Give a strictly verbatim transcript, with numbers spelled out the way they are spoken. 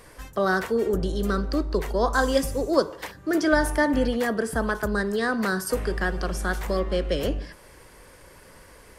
Pelaku Udi Imam Tutuko alias Uut menjelaskan dirinya bersama temannya masuk ke kantor Satpol P P